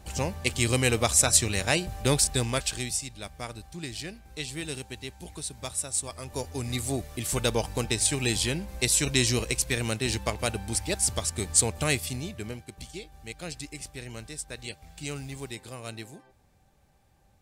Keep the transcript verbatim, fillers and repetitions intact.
et qui remet le Barça sur les rails. Donc c'est un match réussi de la part de tous les jeunes. Et je vais le répéter, pour que ce Barça soit encore au niveau, il faut d'abord compter sur les jeunes et sur des joueurs expérimentés. Je ne parle pas de Busquets parce que son temps est fini, de même que Piqué. Mais quand je dis expérimenté, c'est-à-dire qui ont le niveau des grands rendez-vous.